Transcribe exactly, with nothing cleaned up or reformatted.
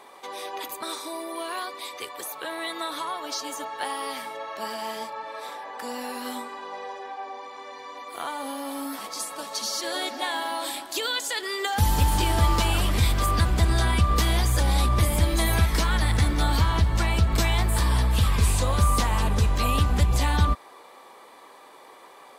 That's my whole world. They whisper in the hallway, she's a bad, bad girl. Oh, I just thought you should know. You should know. It's you and me. There's nothing like this. This Americana and the Heartbreak Prince. It's so sad we paint the town.